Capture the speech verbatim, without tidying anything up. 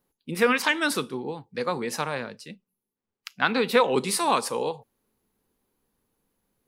인생을 살면서도 내가 왜 살아야 하지? 난 도대체 어디서 와서